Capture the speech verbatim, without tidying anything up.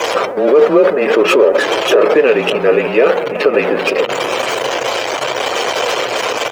Mugatuak nahiz osoak, sarpenarekin alegia, izan daitezke.